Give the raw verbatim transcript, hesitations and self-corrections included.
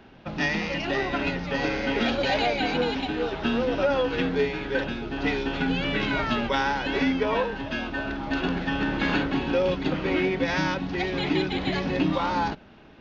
And dance, dance, dance. Love me, baby, till you reach wide. There you go. Love you, baby, I'll tell you the reason why.